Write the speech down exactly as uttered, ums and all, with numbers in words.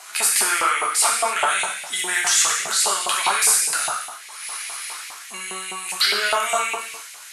게스트 상방에 이메일 주소를 써놓도록 하겠습니다. 음, 분량은